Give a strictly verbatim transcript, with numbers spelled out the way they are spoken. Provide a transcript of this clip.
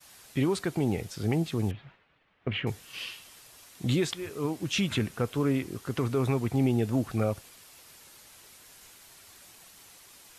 перевозка отменяется, заменить его нельзя. Почему? Если учитель, который, который должно быть не менее двух на